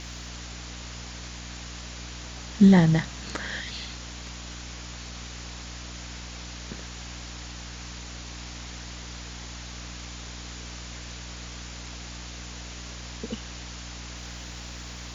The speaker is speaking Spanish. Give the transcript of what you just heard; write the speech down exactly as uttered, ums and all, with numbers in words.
lana.